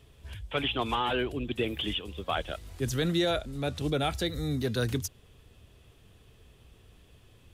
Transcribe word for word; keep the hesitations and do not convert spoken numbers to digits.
völlig normal, unbedenklich und so weiter. Jetzt, wenn wir mal drüber nachdenken, ja, da gibt's